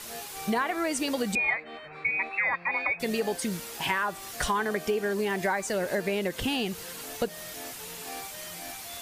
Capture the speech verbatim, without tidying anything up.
Not everybody's gonna be able to do gonna be able to have Connor McDavid or Leon Draisaitl or Evander Kane, but